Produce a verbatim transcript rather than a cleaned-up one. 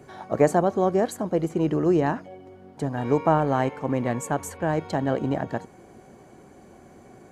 Oke sahabat vlogger, sampai di sini dulu ya. Jangan lupa like, komen, dan subscribe channel ini agar